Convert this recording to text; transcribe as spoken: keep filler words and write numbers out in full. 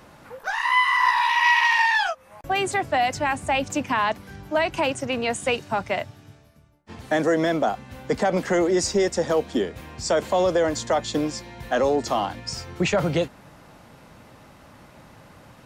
Please refer to our safety card located in your seat pocket. And remember, the cabin crew is here to help you, so follow their instructions at all times. Wish I could get